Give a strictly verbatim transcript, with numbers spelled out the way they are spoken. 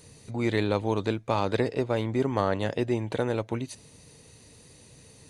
seguire il lavoro del padre e va in Birmania ed entra nella polizia.